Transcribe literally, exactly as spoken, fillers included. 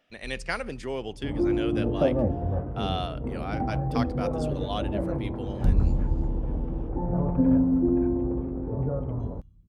And it's kind of enjoyable too, because I know that, like, uh, you know, I, I've talked about this with a lot of different people, and